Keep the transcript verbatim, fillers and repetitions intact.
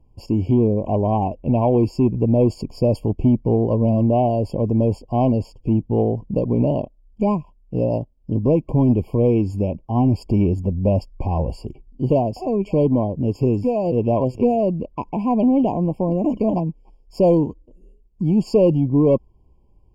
see here a lot, and I always see that the most successful people around us are the most honest people that we know. Yeah. Yeah. And Blake coined a phrase that honesty is the best policy. Yes. Oh, trademark. It's his. Good. That was good. I haven't heard that one before. That's good. So, you said you grew up